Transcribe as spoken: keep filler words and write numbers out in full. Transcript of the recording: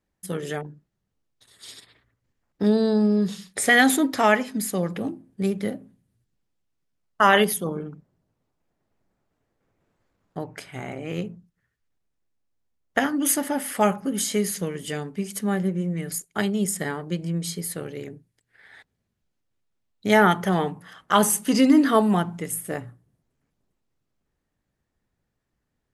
soracağım. Hmm, sen en son tarih mi sordun? Neydi? Tarih sordum. Okey. Ben bu sefer farklı bir şey soracağım. Büyük ihtimalle bilmiyorsun. Ay neyse ya bildiğim bir şey sorayım. Ya tamam. Aspirinin ham maddesi.